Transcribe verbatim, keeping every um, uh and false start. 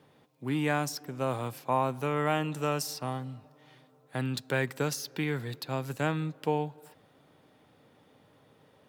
We ask the Father and the Son, and beg the Spirit of them both,